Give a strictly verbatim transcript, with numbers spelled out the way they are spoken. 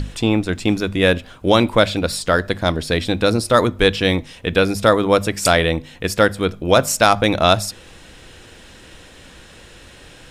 teams or teams at the edge one question to start the conversation. It doesn't start with bitching. It doesn't start with what's exciting. It starts with what's stopping us.